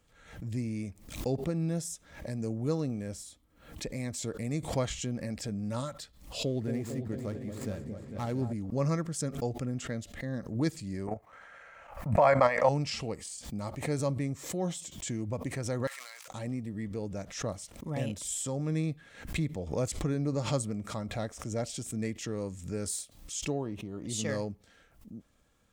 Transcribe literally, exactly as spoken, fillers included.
the openness and the willingness to answer any question and to not hold any secrets, like you said. I will be one hundred percent open and transparent with you by my own choice, not because I'm being forced to, but because I recognize I need to rebuild that trust. Right. And so many people, let's put it into the husband context, because that's just the nature of this story here, even sure. though